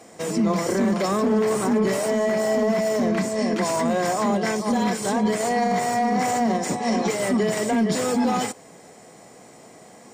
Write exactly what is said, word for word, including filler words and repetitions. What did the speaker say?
نورتان اومده ماه عالم سر زده یه دلم تو